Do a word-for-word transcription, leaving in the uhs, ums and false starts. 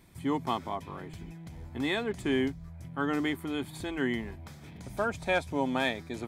fuel pump operation. And the other two are going to be for the sender unit. The first test we'll make is